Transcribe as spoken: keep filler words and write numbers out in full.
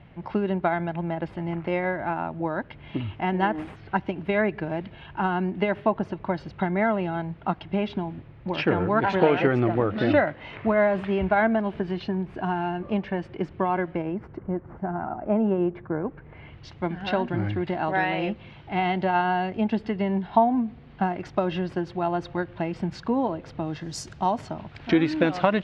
include environmental medicine in their uh, work, mm. and that's, I think, very good. Um, their focus, of course, is primarily on occupational work, sure. on work exposure in the work. Yeah. Sure. Whereas the environmental physician's uh, interest is broader based. It's uh, any age group, from uh-huh. children right. through to elderly, right. and uh, interested in home uh, exposures as well as workplace and school exposures also. Judy Spence, how did